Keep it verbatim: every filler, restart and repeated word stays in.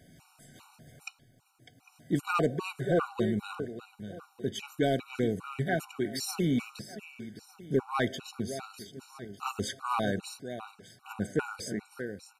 You've got a big hole in the middle that you've got to go over. You have to exceed the righteousness of the scribes and the Pharisees.